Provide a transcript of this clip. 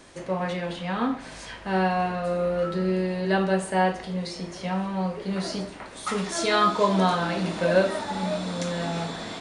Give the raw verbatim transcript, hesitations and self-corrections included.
Diaspora géorgien, euh, de l'ambassade qui nous soutient, qui nous soutient comme euh, ils peuvent.